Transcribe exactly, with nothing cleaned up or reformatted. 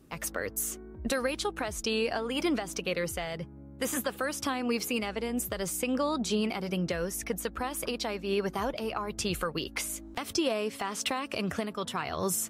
experts. To Rachel Presti, a lead investigator, said, "This is the first time we've seen evidence that a single gene-editing dose could suppress H I V without A R T for weeks. F D A, Fast Track, and clinical trials.